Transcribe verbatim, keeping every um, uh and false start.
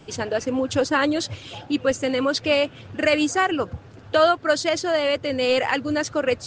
realizando hace muchos años y pues tenemos que revisarlo. Todo proceso debe tener algunas correcciones.